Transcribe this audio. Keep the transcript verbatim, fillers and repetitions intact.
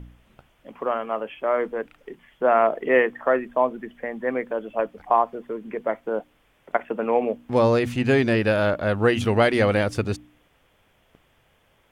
and put on another show. But it's uh, yeah, it's crazy times with this pandemic. I just hope it passes so we can get back to back to the normal. Well, if you do need a, a regional radio announcer to